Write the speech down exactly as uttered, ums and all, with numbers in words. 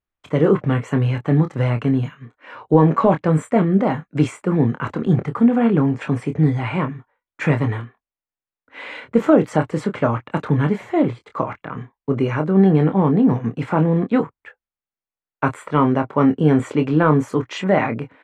riktade uppmärksamheten mot vägen igen, och om kartan stämde visste hon att de inte kunde vara långt från sitt nya hem, Trevenham. Det förutsatte såklart att hon hade följt kartan, och det hade hon ingen aning om ifall hon gjort. Att stranda på en enslig landsortsväg